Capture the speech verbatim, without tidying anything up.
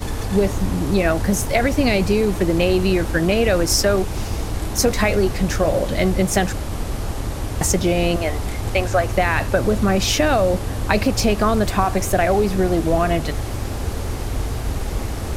with, you know, because everything I do for the Navy or for NATO is so, so tightly controlled and, and central messaging and things like that. But with my show, I could take on the topics that I always really wanted to